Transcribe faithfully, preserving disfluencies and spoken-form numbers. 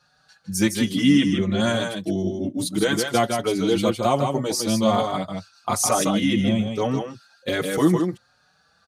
desequilíbrio, né? Tipo, os grandes craques brasileiros já estavam começando a, a, a sair, né? Então, é, foi um